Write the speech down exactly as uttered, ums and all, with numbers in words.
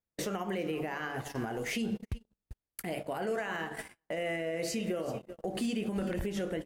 il suo nome le lega insomma allo sci. Ecco, allora eh, Silvio, o Kiri come preferisco per